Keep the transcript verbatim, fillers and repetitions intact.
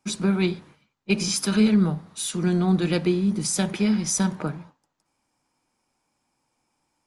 Shrewsbury existe réellement sous le nom de l'abbaye de Saint-Pierre et Saint-Paul.